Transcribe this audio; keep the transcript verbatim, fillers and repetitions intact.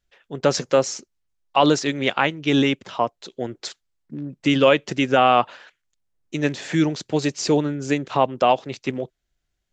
und dass sich das alles irgendwie eingelebt hat und die Leute, die da in den Führungspositionen sind, haben da auch nicht die